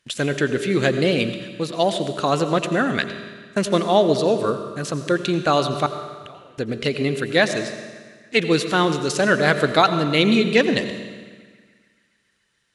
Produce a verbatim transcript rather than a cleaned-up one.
which Senator Defew had named, was also the cause of much merriment, since when all was over, and some thirteen thousand five hundred dollars had been taken in for guesses, it was found that the senator had forgotten the name he had given it.